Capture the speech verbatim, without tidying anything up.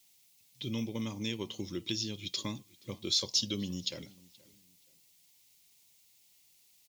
De nombreux Marnais retrouvent le plaisir du train lors de sorties dominicales.